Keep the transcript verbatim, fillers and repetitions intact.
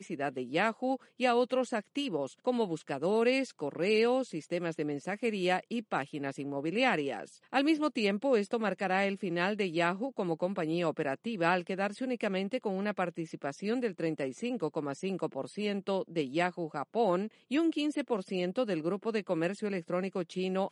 de Yahoo y a otros activos como buscadores, correos, sistemas de mensajería y páginas inmobiliarias. Al mismo tiempo, esto marcará el final de Yahoo como compañía operativa al quedarse únicamente con una participación del treinta y cinco coma cinco por ciento de Yahoo Japón y un quince por ciento del grupo de comercio electrónico chino